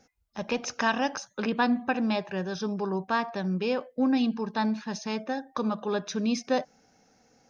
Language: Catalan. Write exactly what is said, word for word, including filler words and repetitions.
Aquests càrrecs li van permetre desenvolupar també una important faceta com a col·leccionista.